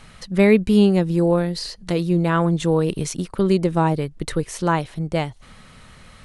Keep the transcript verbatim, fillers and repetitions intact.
The very being of yours that you now enjoy is equally divided betwixt life and death.